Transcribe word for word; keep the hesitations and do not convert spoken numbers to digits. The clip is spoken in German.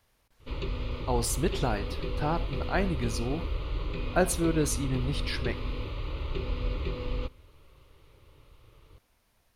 Aus Mitleid taten einige so, als würde es ihnen nicht schmecken.